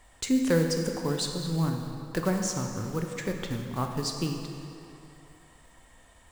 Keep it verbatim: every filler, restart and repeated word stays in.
Two-thirds of the course was won. The grasshopper would have tripped him off his feet.